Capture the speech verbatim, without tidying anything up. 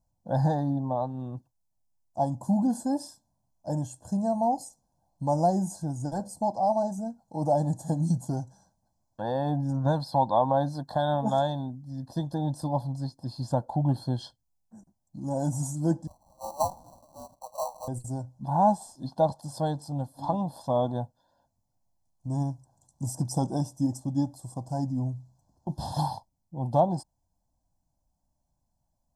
Hey, Mann. Ein Kugelfisch, eine Springermaus, malaysische Selbstmordameise oder eine Termite? Ey, diese Selbstmordameise, keiner, nein, die klingt irgendwie zu offensichtlich. Ich sag Kugelfisch. Na, es ist wirklich Ameise. Was? Ich dachte, das war jetzt so eine Fangfrage. Nee, das gibt's halt echt, die explodiert zur Verteidigung. Puh. Und dann ist